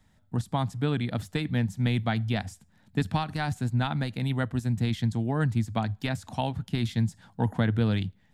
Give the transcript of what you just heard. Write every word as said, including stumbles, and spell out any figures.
responsibility of statements made by guests. This podcast does not make any representations or warranties about guest qualifications or credibility.